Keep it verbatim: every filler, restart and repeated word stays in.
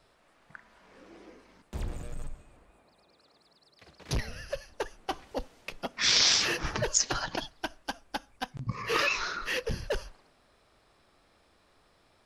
That's funny.